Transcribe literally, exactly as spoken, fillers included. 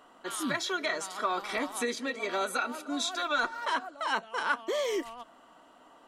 Als Special Guest Frau Kretzig mit ihrer sanften Stimme.